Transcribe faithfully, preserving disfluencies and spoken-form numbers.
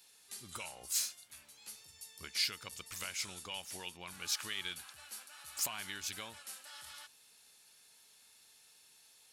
golf, which shook up the professional golf world when it was created five years ago.